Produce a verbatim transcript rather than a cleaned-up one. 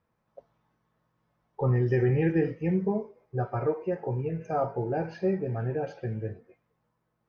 Con el devenir del tiempo, la parroquia comienza a poblarse de manera ascendente.